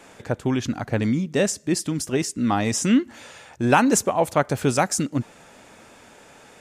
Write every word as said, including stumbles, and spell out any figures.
der Katholischen Akademie des Bistums Dresden-Meißen, Landesbeauftragter für Sachsen und